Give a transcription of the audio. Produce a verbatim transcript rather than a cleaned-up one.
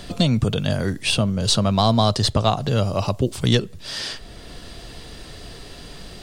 på den her ø, som, som er meget, meget desperate og, og har brug for hjælp.